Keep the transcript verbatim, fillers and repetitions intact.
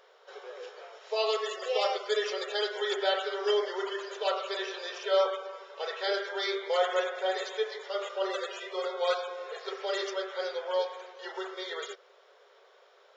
Follow me from start to finish. On the count of three, you're back to the room. You're with me from start to finish in this show. On the count of three, my red pen is fifty times funnier than she thought it was. It's the funniest red pen in the world. You're with me. You're